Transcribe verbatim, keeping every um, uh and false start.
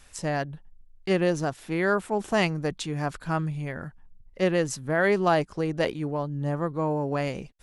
said, "It is a fearful thing that you have come here. It is very likely that you will never go away."